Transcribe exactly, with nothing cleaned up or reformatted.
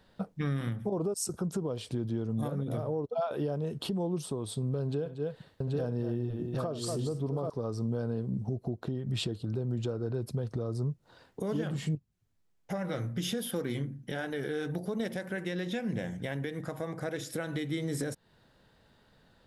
Hmm, Orada sıkıntı başlıyor diyorum ben. Ha, anladım. orada yani kim olursa olsun bence yani karşısında durmak lazım. Yani hukuki bir şekilde mücadele etmek lazım diye Hocam, düşünüyorum. pardon, bir şey sorayım. Yani e, bu konuya tekrar geleceğim de. Yani benim kafamı karıştıran dediğiniz